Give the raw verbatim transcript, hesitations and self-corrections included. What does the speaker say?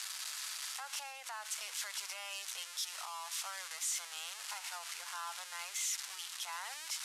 Okay, that's it for today. Thank you all for listening. I hope you have a nice weekend.